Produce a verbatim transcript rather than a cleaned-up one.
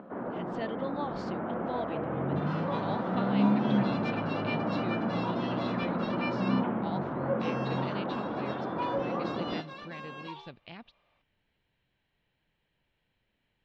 had settled a lawsuit involving the woman. All five have turned themselves into London, Ontario police. All four active N H L players had previously been granted leaves of absence